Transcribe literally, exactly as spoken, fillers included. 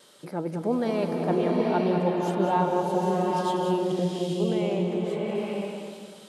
Brincava de boneca, que a minha, a minha avó costurava, fazia uns vestidinhos de bonecas.